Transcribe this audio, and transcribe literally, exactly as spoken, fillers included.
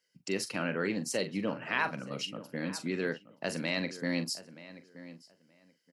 discounted or even said you don't have an emotional experience. You either, as a man, experience